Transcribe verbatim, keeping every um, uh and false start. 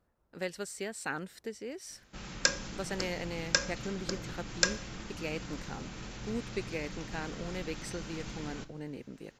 weil es was sehr Sanftes ist, was eine, eine herkömmliche Therapie begleiten kann, gut begleiten kann, ohne Wechselwirkungen, ohne Nebenwirkungen.